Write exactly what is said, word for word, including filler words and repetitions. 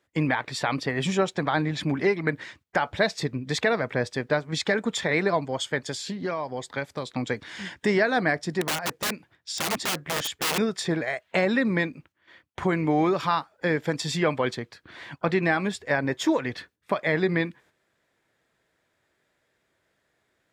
en mærkelig samtale. Jeg synes også, den var en lille smule ækel, men der er plads til den. Det skal der være plads til. Der, vi skal kunne tale om vores fantasier og vores drifter og sådan nogle ting. Mm. Det, jeg lader mærke til, det var, at den samtale blev spændet til, at alle mænd på en måde har øh, fantasier om voldtægt. Og det nærmest er naturligt for alle mænd